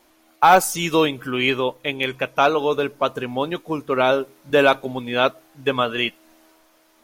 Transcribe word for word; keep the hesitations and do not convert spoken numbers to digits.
Ha sido incluido en el Catálogo del Patrimonio Cultural de la Comunidad de Madrid.